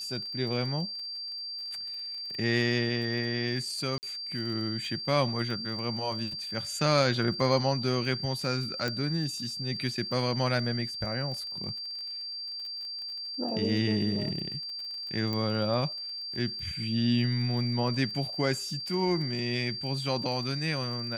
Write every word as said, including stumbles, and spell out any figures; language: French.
si ça te plaît vraiment. Et sauf que, je sais pas, moi j'avais vraiment envie de faire ça, et j'avais pas vraiment de réponse à, à donner, si ce n'est que c'est pas vraiment la même expérience, quoi. Bah oui, je Et, vois. et voilà. Et puis ils m'ont demandé pourquoi si tôt, mais pour ce genre de randonnée, on a